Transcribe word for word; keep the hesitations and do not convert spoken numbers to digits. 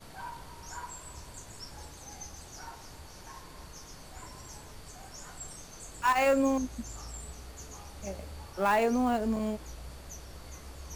Ah, eu não. É, lá eu não, eu não